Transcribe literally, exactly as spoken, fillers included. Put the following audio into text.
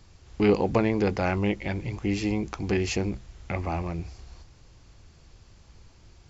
we're opening the dynamic and increasing competition environment